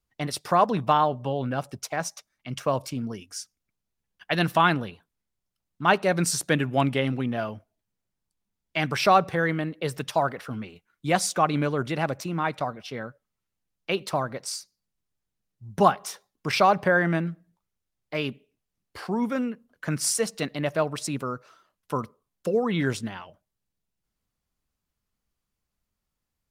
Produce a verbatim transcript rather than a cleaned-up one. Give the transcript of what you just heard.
and it's probably viable enough to test in twelve-team leagues. And then finally, Mike Evans suspended one game, we know, and Brashad Perryman is the target for me. Yes, Scotty Miller did have a team-high target share, eight targets, but Brashad Perryman, a proven, consistent N F L receiver for four years now,